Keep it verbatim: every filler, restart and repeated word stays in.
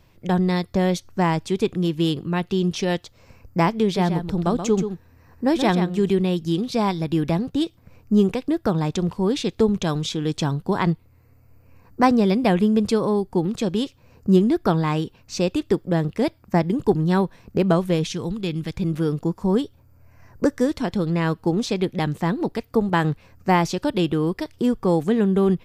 Donna Turch và Chủ tịch Nghị viện Martin Schulz đã đưa ra một thông báo chung, nói rằng dù điều này diễn ra là điều đáng tiếc, nhưng các nước còn lại trong khối sẽ tôn trọng sự lựa chọn của Anh. Ba nhà lãnh đạo Liên minh châu Âu cũng cho biết những nước còn lại sẽ tiếp tục đoàn kết và đứng cùng nhau để bảo vệ sự ổn định và thịnh vượng của khối. Bất cứ thỏa thuận nào cũng sẽ được đàm phán một cách công bằng và sẽ có đầy đủ các yêu cầu với London